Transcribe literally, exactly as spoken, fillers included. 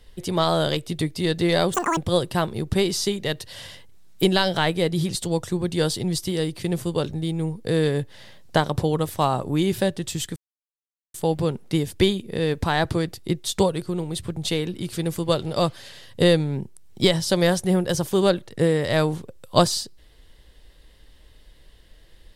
rigtig meget er rigtig dygtige, og det er jo en bred kamp europæisk set, at en lang række af de helt store klubber, de også investerer i kvindefodbolden lige nu. Øh, der er rapporter fra UEFA, det tyske forbund, D F B, øh, peger på et, et stort økonomisk potentiale i kvindefodbolden, og øh, ja, som jeg også nævnte, altså fodbold øh, er jo også